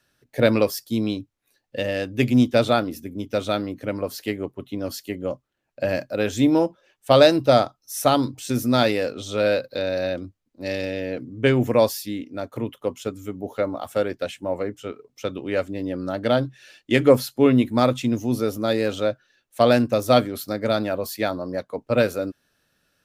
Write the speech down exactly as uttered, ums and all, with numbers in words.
kremlowskimi dygnitarzami, z dygnitarzami kremlowskiego, putinowskiego reżimu. Falenta sam przyznaje, że był w Rosji na krótko przed wybuchem afery taśmowej, przed ujawnieniem nagrań. Jego wspólnik Marcin W. zeznaje, że Falenta zawiózł nagrania Rosjanom jako prezent